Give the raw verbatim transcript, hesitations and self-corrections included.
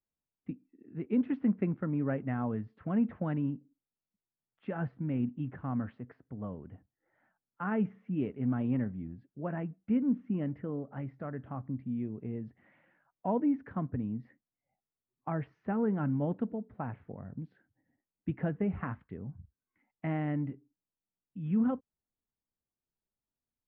the the interesting thing for me right now is twenty twenty just made e-commerce explode. I see it in my interviews. What I didn't see until I started talking to you is all these companies are selling on multiple platforms because they have to, and you help